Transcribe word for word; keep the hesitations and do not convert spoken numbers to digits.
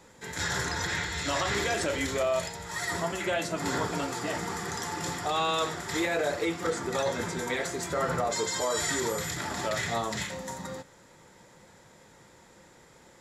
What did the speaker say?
Now, how many guys have you? Uh, how many guys have been working on this game? Um, we had an eight-person development team. We actually started off with far fewer. Okay. Um,